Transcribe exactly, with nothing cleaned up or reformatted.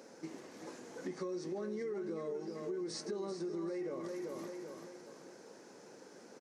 Because one year ago, we were still under the radar.